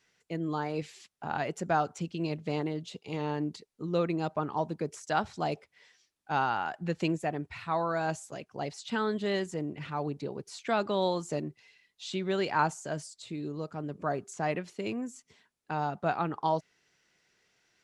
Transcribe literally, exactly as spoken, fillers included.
in life. Uh, it's about taking advantage and loading up on all the good stuff, like uh, the things that empower us, like life's challenges and how we deal with struggles. And she really asks us to look on the bright side of things, uh, but on all